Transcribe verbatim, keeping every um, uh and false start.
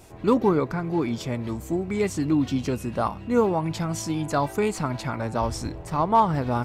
如果有看过以前鲁夫 V S 陆基就知道，六王枪是一招非常强的招式。草帽还把